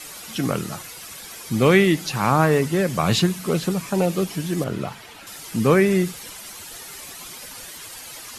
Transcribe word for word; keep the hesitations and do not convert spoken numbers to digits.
주지 말라. 너희 자아에게 마실 것을 하나도 주지 말라. 너희